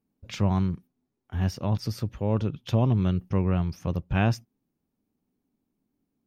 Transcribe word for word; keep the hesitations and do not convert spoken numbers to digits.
Tron has also supported a tournament program for the past